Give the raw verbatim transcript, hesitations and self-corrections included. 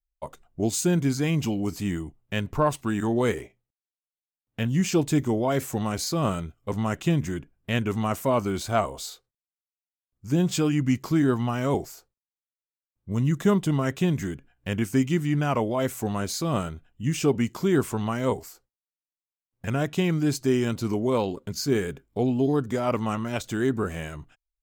will send his angel with you, and prosper your way. And you shall take a wife for my son, of my kindred, and of my father's house. Then shall you be clear of my oath. When you come to my kindred, and if they give you not a wife for my son, you shall be clear from my oath. And I came this day unto the well, and said, O Lord God of my master Abraham,